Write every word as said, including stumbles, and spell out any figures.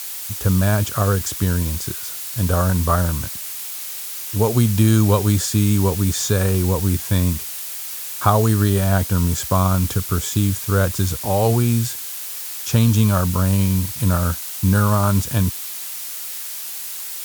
to match our experiences and our environment. What we do, what we see, what we say, what we think, how we react and respond to perceived threats is always changing our brain and our neurons and